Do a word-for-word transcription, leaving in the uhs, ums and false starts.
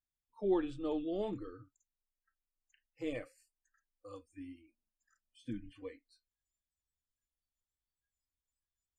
chord is no longer half of the student's weight.